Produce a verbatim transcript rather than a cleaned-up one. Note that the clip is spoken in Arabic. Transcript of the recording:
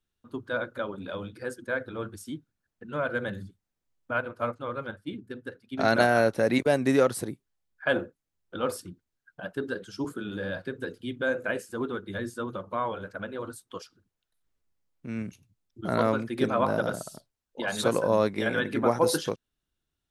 اللابتوب بتاعك او ال- او الجهاز بتاعك اللي هو البي سي، النوع الرام اللي فيه. بعد ما تعرف نوع الرام اللي فيه تبدا تجيب انا المساحه. تقريبا دي دي ار ثلاثة. حلو. الار سي. هتبدا تشوف ال... هتبدا تجيب بقى انت عايز تزوده قد ايه، عايز تزود اربعه ولا ثمانيه ولا ستاشر. امم انا يفضل تجيبها ممكن واحده آه، بس. يعني اوصله، مثلا اه يعني ما اجي- تجيب اجيب ما واحده تحطش ستاشر.